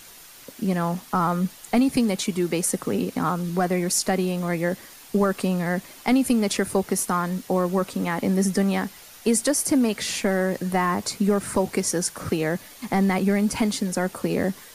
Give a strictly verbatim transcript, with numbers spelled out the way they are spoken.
you know, um, anything that you do, basically, um, whether you're studying or you're working or anything that you're focused on or working at in this dunya, is just to make sure that your focus is clear and that your intentions are clear.